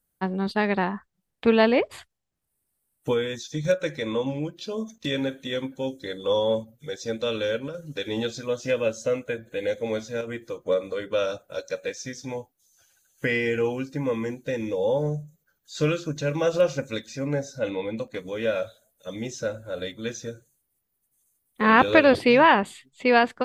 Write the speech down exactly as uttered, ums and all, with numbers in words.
nos agrada. ¿Tú la lees? Pues fíjate que no mucho, tiene tiempo que no me siento a leerla. De niño sí lo hacía bastante, tenía como ese hábito cuando iba a catecismo, pero últimamente no. Suelo escuchar más las reflexiones al momento que voy a, a misa, a la iglesia, el Ah, día de pero sí los... vas, sí vas